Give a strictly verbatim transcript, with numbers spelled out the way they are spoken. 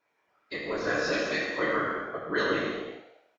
It was as if it quivered, but really.